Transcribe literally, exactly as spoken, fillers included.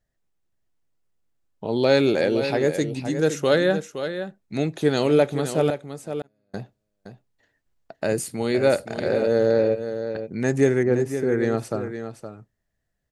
والله ال- الحاجات الجديدة شوية، ممكن اقول لك مثلا اسمه ايه ده، آه... نادي الرجال السري مثلا.